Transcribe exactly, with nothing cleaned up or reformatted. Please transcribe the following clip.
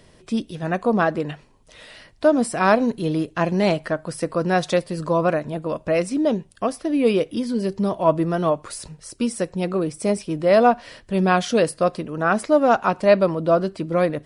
Ti Ivana Komadina. Thomas Arne ili Arne, kako se kod nas često izgovara njegovo prezime, ostavio je izuzetno obiman opus. Spisak njegovih scenskih dela premašuje stotinu naslova, a treba mu dodati brojne